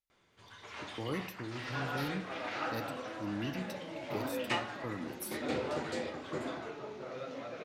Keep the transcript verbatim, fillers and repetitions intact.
The boy told him then that he needed to get to the pyramids.